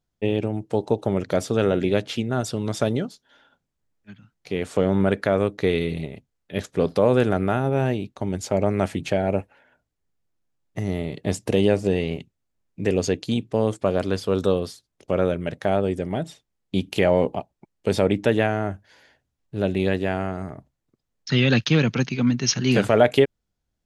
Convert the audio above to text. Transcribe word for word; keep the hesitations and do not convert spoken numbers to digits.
Era un poco como el caso de la Liga China hace unos años, Claro. que fue un mercado que explotó de la nada y comenzaron a fichar eh, estrellas de, de los equipos, pagarles sueldos fuera del mercado y demás. Y que ahora- pues ahorita ya la liga ya Se dio a la quiebra prácticamente esa se liga. fue a la quiebra